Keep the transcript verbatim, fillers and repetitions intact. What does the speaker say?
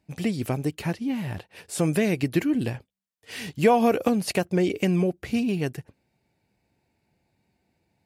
blivande karriär som vägdrulle. Jag har önskat mig en moped.